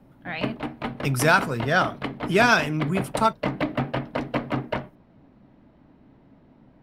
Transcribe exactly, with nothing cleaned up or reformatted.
right? Exactly. Yeah. Yeah. And we've talked